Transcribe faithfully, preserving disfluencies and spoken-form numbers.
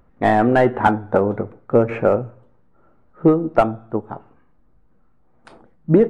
ngày hôm nay thành tựu được cơ sở hướng tâm tu học, biết